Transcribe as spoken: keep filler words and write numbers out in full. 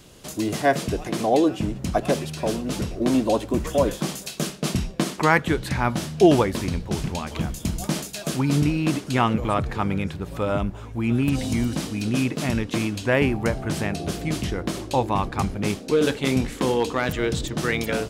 We have the technology. iCAD is probably the only logical choice. Graduates have always been important to iCAD. We need young blood coming into the firm. We need youth. We need energy. They represent the future of our company. We're looking for graduates to bring a